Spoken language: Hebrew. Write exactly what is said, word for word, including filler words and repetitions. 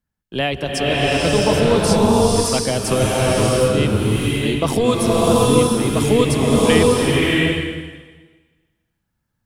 לאה הייתה צועקת, הכדור בחוץ, יצחק היה צועק, הכדור בפנים, והיא בחוץ, והיא בחוץ, והיא בחוץ,